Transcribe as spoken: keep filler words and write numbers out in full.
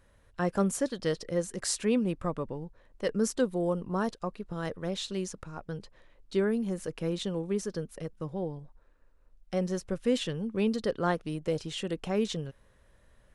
I considered it as extremely probable that Mister Vaughan might occupy Rashleigh's apartment during his occasional residence at the Hall, and his profession rendered it likely that he should occasionally